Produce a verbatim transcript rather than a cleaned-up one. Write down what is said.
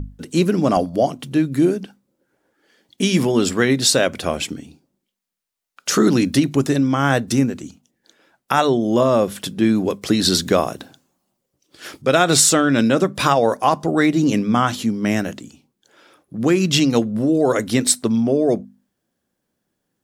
But even when I want to do good, evil is ready to sabotage me. Truly, deep within my identity, I love to do what pleases God. But I discern another power operating in my humanity, waging a war against the moral